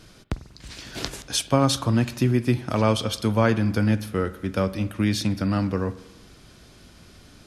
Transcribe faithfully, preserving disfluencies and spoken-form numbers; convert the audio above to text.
Sparse connectivity allows us to widen the network without increasing the number of